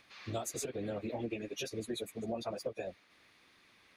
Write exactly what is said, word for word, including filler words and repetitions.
Not specifically, no. He only gave me the gist of his research from the one time I spoke to him.